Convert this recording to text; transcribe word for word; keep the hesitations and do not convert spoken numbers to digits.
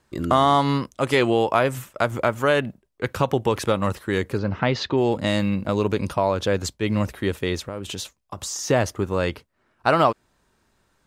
In the- um. Okay. Well, I've I've I've read a couple books about North Korea because in high school and a little bit in college, I had this big North Korea phase where I was just obsessed with like I don't know.